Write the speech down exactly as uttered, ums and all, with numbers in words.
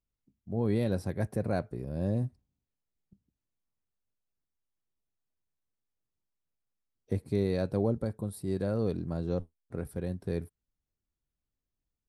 Muy bien, la sacaste rápido, ¿eh? Es que Atahualpa es considerado el mayor referente del